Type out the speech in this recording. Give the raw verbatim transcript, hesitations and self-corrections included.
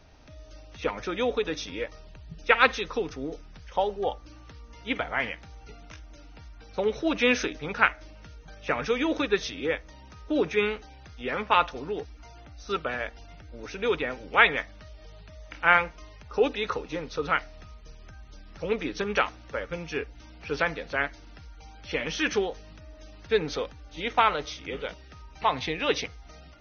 享受优惠的企业，加计扣除超过一百万元。从户均水平看，享受优惠的企业户均研发投入四百五十六点五万元，按口比口径测算，同比增长百分之十三点三，显示出政策激发了企业的创新热情。